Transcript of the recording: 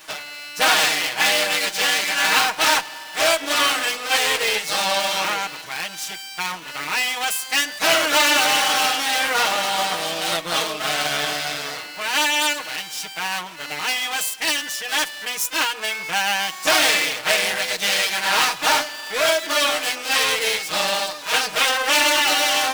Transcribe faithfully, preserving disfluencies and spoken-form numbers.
Standing there, hey, hey, ring-a-ding and a ha-ha, good morning, ladies, all.